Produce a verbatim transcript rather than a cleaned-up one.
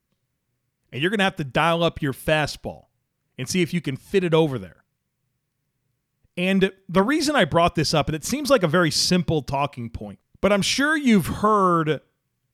And you're going to have to dial up your fastball and see if you can fit it over there. And the reason I brought this up, and it seems like a very simple talking point, but I'm sure you've heard